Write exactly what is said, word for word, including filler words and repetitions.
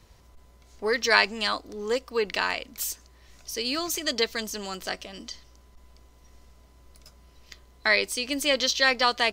we're dragging out liquid guides. So you'll see the difference in one second. Alright, so you can see I just dragged out that